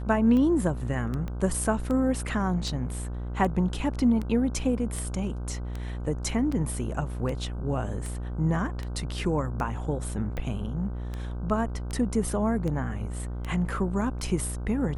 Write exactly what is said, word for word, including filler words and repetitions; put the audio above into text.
By means of them, the sufferer's conscience had been kept in an irritated state, the tendency of which was not to cure by wholesome pain, but to disorganize and corrupt his spirit